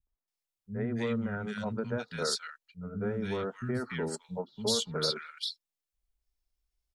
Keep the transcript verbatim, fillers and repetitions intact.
They were men of the desert, and they were fearful of sorcerers.